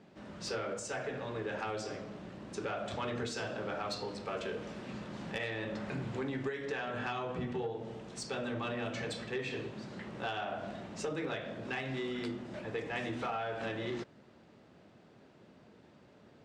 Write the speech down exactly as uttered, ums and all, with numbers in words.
So it's second only to housing. It's about twenty percent of a household's budget. And when you break down how people spend their money on transportation, uh, something like ninety, I think ninety-five, ninety-eight